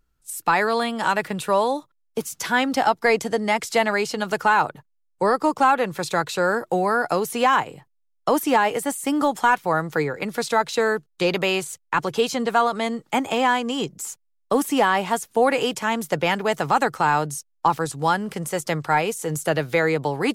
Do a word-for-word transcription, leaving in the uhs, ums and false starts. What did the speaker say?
Spiraling out of control? It's time to upgrade to the next generation of the cloud. Oracle Cloud Infrastructure, or O C I. O C I is a single platform for your infrastructure, database, application development, and A I needs. O C I has four to eight times the bandwidth of other clouds, offers one consistent price instead of variable